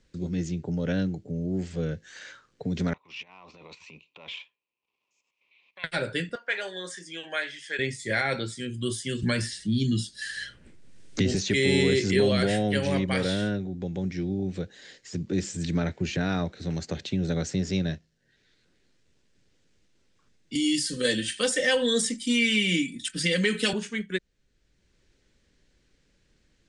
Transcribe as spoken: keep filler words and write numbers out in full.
gourmetzinho com morango, com uva, com de maracujá, uns negócios assim, o que tu acha? Cara, tenta pegar um lancezinho mais diferenciado, assim, os docinhos mais finos. Esses tipo, esses bombom é de parte... morango, bombom de uva, esses, esses de maracujá, que são umas tortinhas, uns negocinhos assim, né? Isso, velho. Tipo assim, é um lance que, tipo assim, é meio que a última empresa